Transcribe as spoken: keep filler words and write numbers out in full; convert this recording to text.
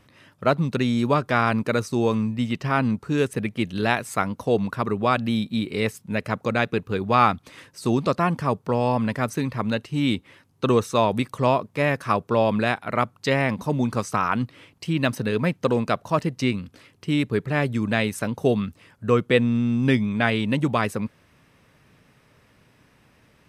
รัฐมนตรีว่าการกระทรวงดิจิทัลเพื่อเศรษฐกิจและสังคมครับหรือว่า ดี อี เอส นะครับก็ได้เปิดเผยว่าศูนย์ต่อต้านข่าวปลอมนะครับซึ่งทำหน้าที่ตรวจสอบวิเคราะห์แก้ข่าวปลอมและรับแจ้งข้อมูลข่าวสารที่นำเสนอไม่ตรงกับข้อเท็จจริงที่เผยแพร่อยู่ในสังคมโดยเป็นหนึ่งในนโยบายสำคัญ